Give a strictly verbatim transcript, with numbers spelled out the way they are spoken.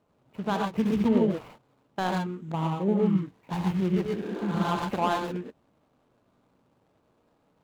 gesagt, das finde ich doof. Ähm, warum? Weil ich mir das nachträumen.